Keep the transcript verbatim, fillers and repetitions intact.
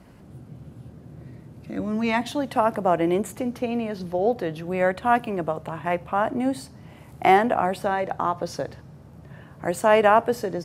Okay, when we actually talk about an instantaneous voltage, we are talking about the hypotenuse and our side opposite. Our side opposite is